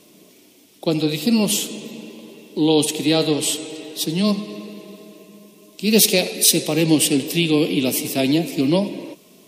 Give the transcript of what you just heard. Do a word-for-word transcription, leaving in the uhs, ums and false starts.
Cuando dijimos los criados, Señor, ¿quieres que separemos el trigo y la cizaña, sí o no?